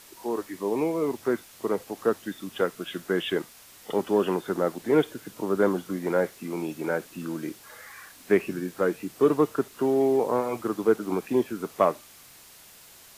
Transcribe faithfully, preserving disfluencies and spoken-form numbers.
хора ги вълнува. Европейското първенство, както и се очакваше, беше отложено с една година. Ще се проведе между единайсети юни и единайсети юли две хиляди двайсет и първа, като а, градовете домакини се запазват.